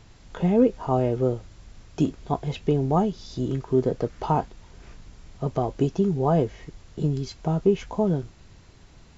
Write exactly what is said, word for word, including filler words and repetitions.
Craig, however, did not explain why he included the part about beating wives in his published column.